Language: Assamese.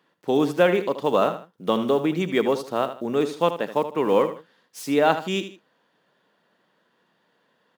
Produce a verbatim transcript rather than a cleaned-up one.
ফৌজদাৰী অথবা দণ্ডবিধি ব্যৱস্থা ঊনৈছশ তেসত্তৰৰ ছিয়াশী